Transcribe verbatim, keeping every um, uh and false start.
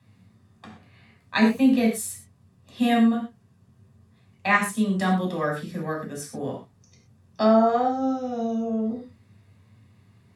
I think it's him asking Dumbledore if he could work at the school. Oh.